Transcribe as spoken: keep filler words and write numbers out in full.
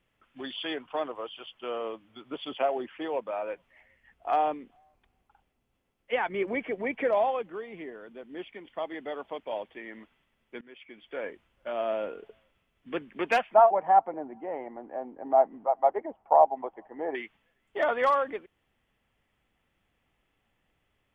we see in front of us. Just uh, th- this is how we feel about it. Um, yeah, I mean, we could we could all agree here that Michigan's probably a better football team than Michigan State. Uh, but but that's not what happened in the game. And, and, and my my biggest problem with the committee, yeah, the Oregon.